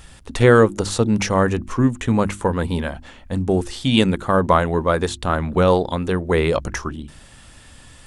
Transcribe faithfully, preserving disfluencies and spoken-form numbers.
The terror of the sudden charge had proved too much for Mahina, and both he and the carbine were by this time well on their way up a tree.